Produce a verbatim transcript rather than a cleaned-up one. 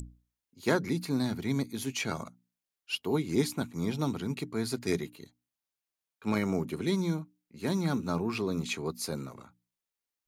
Я длительное время изучала, что есть на книжном рынке по эзотерике. К моему удивлению, я не обнаружила ничего ценного.